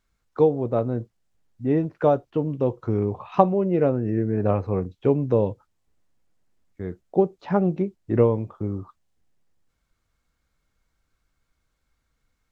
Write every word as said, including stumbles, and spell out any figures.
그거보다는 얘가 좀 더 그 하모니라는 이름이라서 좀 더 그 꽃향기 이런 그